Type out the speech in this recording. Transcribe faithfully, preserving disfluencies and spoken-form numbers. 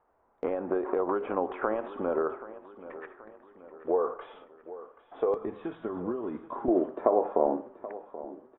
and the original transmitter works. So it's just a really cool telephone. telephone.